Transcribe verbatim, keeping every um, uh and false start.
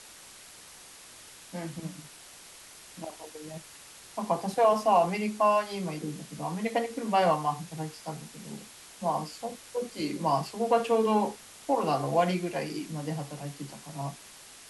うんうん。なるほどね。なんか私はさ、アメリカに今いるんだけど、アメリカに来る前はまあ働いてたんだけど、まあその時、まあそこがちょうどコロナの終わりぐらいまで働いてたから、